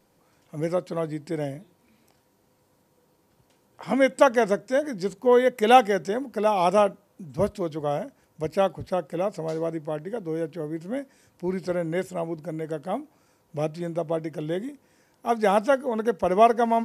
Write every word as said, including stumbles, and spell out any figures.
हमेशा चुनाव जीतते रहे। हम इतना कह सकते हैं कि जिसको ये किला कहते हैं वो किला आधा ध्वस्त हो चुका है। बचा खुचा किला समाजवादी पार्टी का दो हज़ार चौबीस में पूरी तरह नेस्त नाबूद करने का काम भारतीय जनता पार्टी कर लेगी। अब जहाँ तक उनके परिवार का मामला